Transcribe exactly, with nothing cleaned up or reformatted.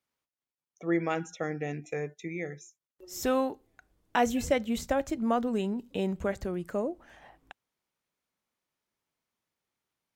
three months turned into two years. So, as you said, you started modeling in Puerto Rico.